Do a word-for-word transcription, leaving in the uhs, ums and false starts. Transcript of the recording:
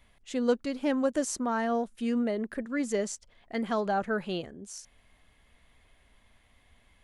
She looked at him with a smile few men could resist and held out her hands.